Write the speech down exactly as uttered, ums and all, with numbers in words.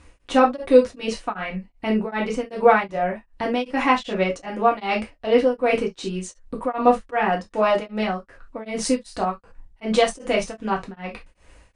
Chop the cooked meat fine and grind it in the grinder, and make a hash of it and one egg, a little grated cheese, a crumb of bread boiled in milk or in soup stock, and just a taste of nutmeg.